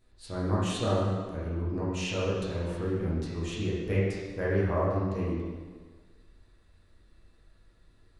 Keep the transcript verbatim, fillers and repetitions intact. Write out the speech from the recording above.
so much so that he would not show it to Elfrida until she had begged very hard indeed.